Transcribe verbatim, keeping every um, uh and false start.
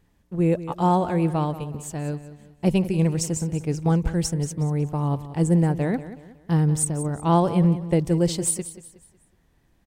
we all are evolving. So I think the universe doesn't think as one person is more evolved as another. Um, so we're all in the delicious